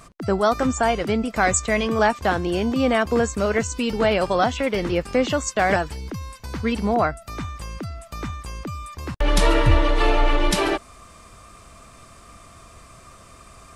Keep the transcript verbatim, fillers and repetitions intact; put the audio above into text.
The welcome sight of IndyCars turning left on the Indianapolis Motor Speedway oval ushered in the official start of Read More.